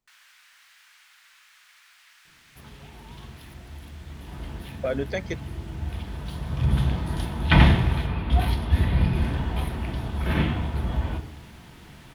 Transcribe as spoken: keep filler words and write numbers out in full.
Bah, ne t'inquiète.